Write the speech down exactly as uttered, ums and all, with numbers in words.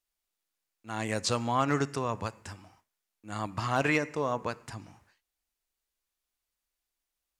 నా యజమానుడితో అబద్ధము, నా భార్యతో అబద్ధము,